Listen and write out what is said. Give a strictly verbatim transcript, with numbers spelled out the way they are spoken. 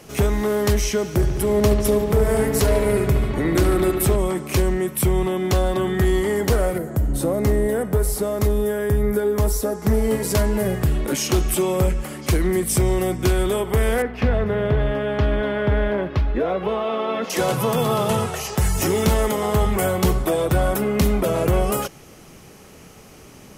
که نمیشه بدون تو بگذره، این دل توه که میتونه منو میبره، ثانیه به ثانیه این دل واسد میزنه، عشق توه که میتونه دلو بکنه. یواش یواش جونم عمرمو دادم براش.